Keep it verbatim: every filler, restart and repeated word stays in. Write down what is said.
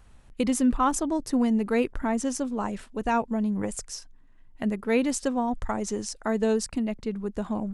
It is impossible to win the great prizes of life without running risks, and the greatest of all prizes are those connected with the home.